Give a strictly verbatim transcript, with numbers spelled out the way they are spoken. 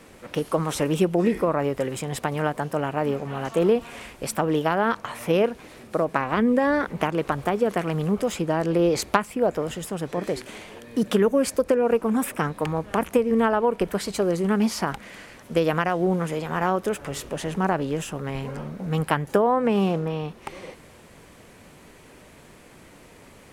que como servicio público Radio Televisión Española, tanto la radio como la tele, está obligada a hacer propaganda, darle pantalla, darle minutos y darle espacio a todos estos deportes. Y que luego esto te lo reconozcan como parte de una labor que tú has hecho desde una mesa, de llamar a unos, de llamar a otros, pues, pues es maravilloso. Me, me encantó, me... me